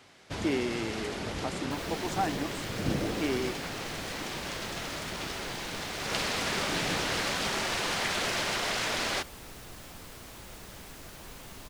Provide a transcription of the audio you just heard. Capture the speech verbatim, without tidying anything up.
que hace unos pocos años que